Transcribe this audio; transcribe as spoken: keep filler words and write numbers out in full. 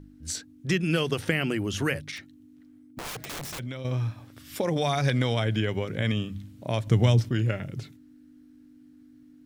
didn't know the family was rich. No, for a while I had no idea about any of the wealth we had.